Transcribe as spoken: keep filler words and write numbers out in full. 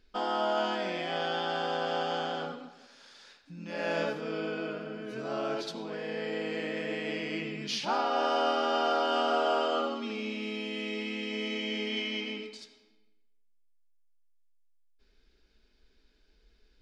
I am. Never the twain shall meet.